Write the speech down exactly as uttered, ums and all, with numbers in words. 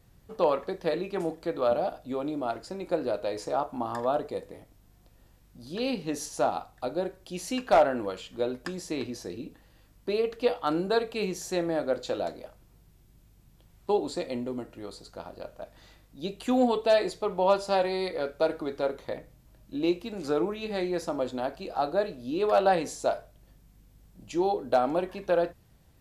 तौर पे थैली के मुख के द्वारा योनि मार्ग से निकल जाता है, इसे आप माहवार कहते हैं। ये हिस्सा अगर किसी कारणवश गलती से ही सही पेट के अंदर के हिस्से में अगर चला गया तो उसे एंडोमेट्रियोसिस कहा जाता है। ये क्यों होता है, इस पर बहुत सारे तर्क वितर्क है, लेकिन ज़रूरी है ये समझना कि अगर ये वाला हिस्सा जो डामर की तरह